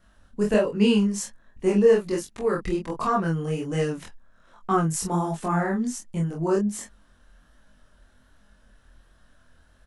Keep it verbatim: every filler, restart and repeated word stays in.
Without means, they lived as poor people commonly live, on small farms in the woods.